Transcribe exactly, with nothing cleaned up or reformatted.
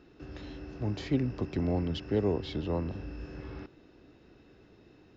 мультфильм покемоны с первого сезона